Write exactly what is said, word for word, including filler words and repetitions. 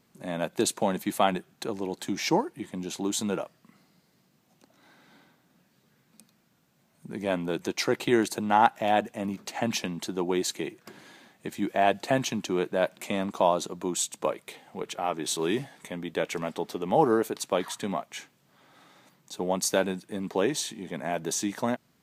And at this point, if you find it a little too short, you can just loosen it up. Again, the, the trick here is to not add any tension to the wastegate. If you add tension to it, that can cause a boost spike, which obviously can be detrimental to the motor if it spikes too much. So once that is in place, you can add the C-clamp.